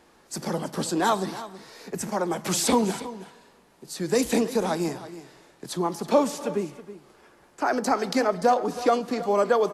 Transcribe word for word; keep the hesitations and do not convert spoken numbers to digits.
It's a part of my personality. It's a part of my persona. It's who they think that I am. It's who I'm supposed to be. Time and time again, I've dealt with young people, and I've dealt with